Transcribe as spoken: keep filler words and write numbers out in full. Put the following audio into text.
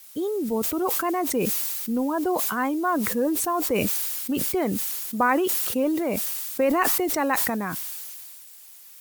ᱤᱧ ᱵᱚᱛᱚᱨᱚᱜ ᱠᱟᱱᱟ ᱡᱮ ᱱᱚᱶᱟ ᱫᱚ ᱟᱭᱢᱟ ᱜᱷᱟᱹᱞ ᱥᱟᱶᱛᱮ ᱢᱤᱫᱴᱟᱝ ᱵᱟᱹᱲᱤᱡ ᱠᱷᱮᱞ ᱨᱮ ᱯᱷᱮᱨᱟᱜ ᱛᱮ ᱪᱟᱞᱟᱜ ᱠᱟᱱᱟ ᱾